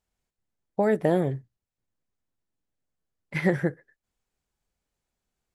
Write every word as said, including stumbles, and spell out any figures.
For them.